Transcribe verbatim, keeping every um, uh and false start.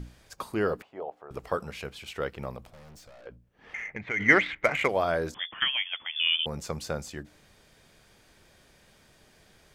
It's clear appeal for the partnerships you're striking on the plan side. And so you're specialized in some sense. You're